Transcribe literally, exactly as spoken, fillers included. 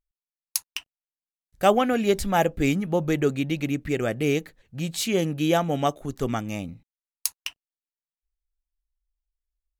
Kawuono liet mar piny bobedo gi digri piero adek gi chieng' gi yamo makutho mang'eny.